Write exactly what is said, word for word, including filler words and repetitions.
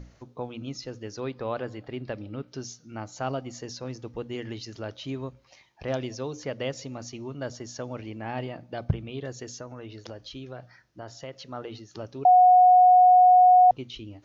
com início às dezoito horas e trinta minutos, na Sala de Sessões do Poder Legislativo, realizou-se a décima segunda sessão ordinária da primeira sessão legislativa da sétima legislatura que tinha.